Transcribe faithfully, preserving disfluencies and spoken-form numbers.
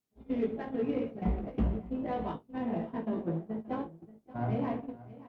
是三个月前，听在网上看到文的消息，谁还是谁还？